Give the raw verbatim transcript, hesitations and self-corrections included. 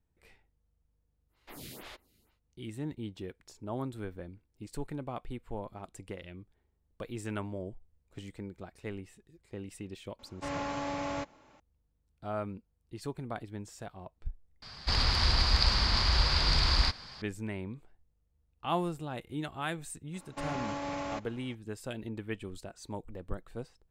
He's in Egypt. No one's with him. He's talking about people out to get him, but he's in a mall because you can like clearly clearly see the shops and stuff. Um, he's talking about he's been set up. His name. I was like, you know, I've used the term. I believe there's certain individuals that smoke their breakfast.